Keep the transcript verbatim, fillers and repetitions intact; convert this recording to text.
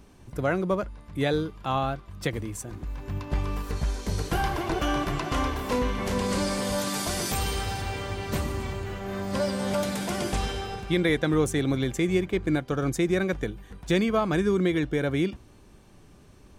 வழங்குபவர் L R Jagadeesan. இன்றைய தமிழோசையில் முதலில் செய்தி அறிக்கை, பின்னர் தொடரும் செய்தியரங்கத்தில் ஜெனீவா மனித உரிமைகள் பேரவையில்